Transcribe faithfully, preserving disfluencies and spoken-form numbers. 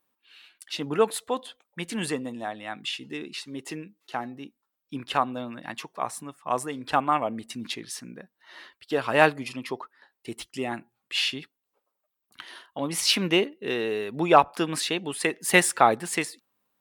Şimdi Blogspot metin üzerinden ilerleyen bir şeydi. İşte metin kendi imkanlarını, yani çok aslında fazla imkanlar var metin içerisinde. Bir kere hayal gücünü çok tetikleyen bir şey. Ama biz şimdi e, bu yaptığımız şey, bu ses kaydı, ses